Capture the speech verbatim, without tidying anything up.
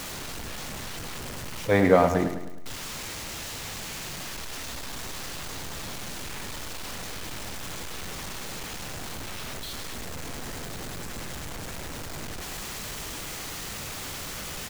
सही कहा, सही।